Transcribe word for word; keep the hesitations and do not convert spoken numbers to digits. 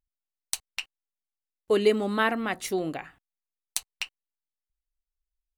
Olemo mar machunga.